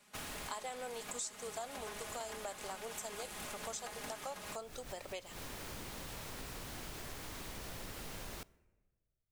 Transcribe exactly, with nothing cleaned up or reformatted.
Hara non ikusi dudan munduko hainbat laguntzailek proposatutako kontu berbera.